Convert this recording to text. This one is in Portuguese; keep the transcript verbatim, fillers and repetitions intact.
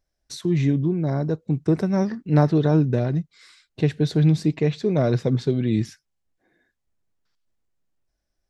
surgiu do nada com tanta na- naturalidade que as pessoas não se questionaram, sabe, sobre isso.